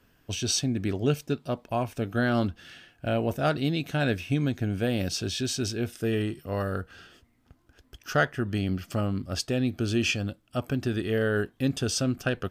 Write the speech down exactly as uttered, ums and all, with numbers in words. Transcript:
just seem to be lifted up off the ground uh, without any kind of human conveyance. It's just as if they are tractor beamed from a standing position up into the air into some type of